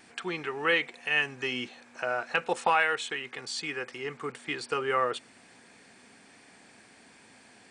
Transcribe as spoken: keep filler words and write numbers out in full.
between the rig and the uh, amplifier, so you can see that the input V S W R is